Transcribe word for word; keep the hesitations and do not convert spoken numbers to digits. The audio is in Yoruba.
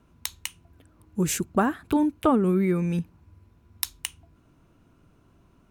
Òṣùpá tó ń tàn lórí omi